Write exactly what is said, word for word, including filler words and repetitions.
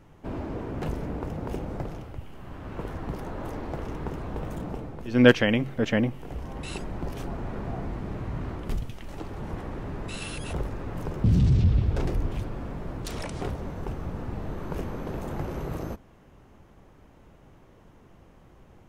He's in their training. They're training.